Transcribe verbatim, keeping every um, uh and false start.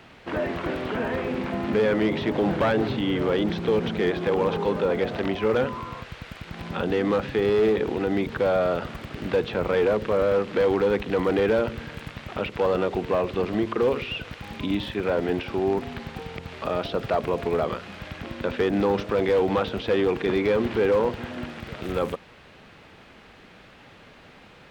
Bé, amics i companys i veïns tots que esteu a l'escolta d'aquesta emissora, anem a fer una mica de xerrera per veure de quina manera es poden acoplar els dos micros i si realment surt acceptable el programa. De fet, no us prengueu massa en sèrio el que diguem, però...